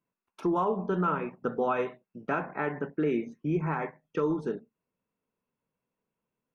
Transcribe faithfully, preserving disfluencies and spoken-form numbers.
Throughout the night the boy dug at the place he had chosen.